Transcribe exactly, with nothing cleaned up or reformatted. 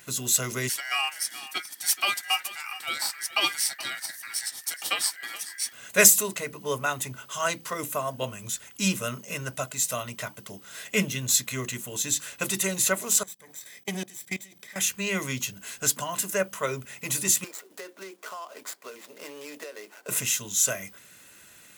was also raised. They're still capable of mounting high-profile bombings, even in the Pakistani capital. Indian security forces have detained several suspects in the disputed Kashmir region as part of their probe into this week's deadly car explosion in New Delhi, officials say.